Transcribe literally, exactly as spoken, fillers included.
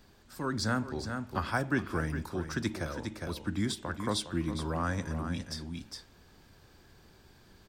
For example, a hybrid grain called triticale was produced by crossbreeding rye and wheat.